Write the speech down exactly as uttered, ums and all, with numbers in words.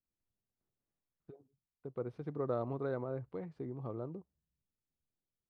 ¿Te te parece si programamos otra llamada después y seguimos hablando?